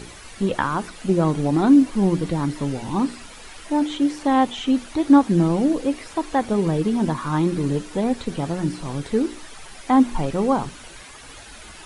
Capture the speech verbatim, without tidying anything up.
He asked the old woman who the damsel was, but she said she did not know, except that the lady and the hind lived there together in solitude, and paid her well.